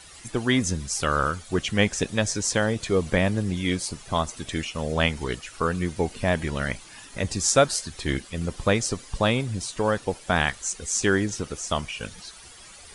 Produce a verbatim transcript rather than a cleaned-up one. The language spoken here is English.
The reason, sir, which makes it necessary to abandon the use of constitutional language for a new vocabulary, and to substitute in the place of plain historical facts a series of assumptions.